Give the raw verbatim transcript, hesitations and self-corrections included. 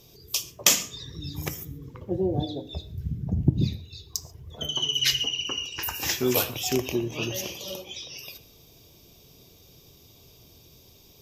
شوف شوف شوف